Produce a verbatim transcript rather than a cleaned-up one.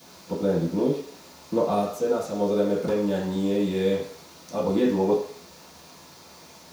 potrebujeme vypnúť. No a cena samozrejme pre mňa nie je, alebo je dôvod,